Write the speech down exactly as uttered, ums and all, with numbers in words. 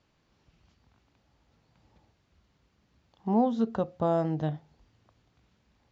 музыка панда